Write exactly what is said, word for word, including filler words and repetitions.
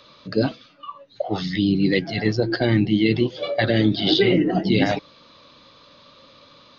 yaregwaga kuvirira gereza kandi yari arangije igihano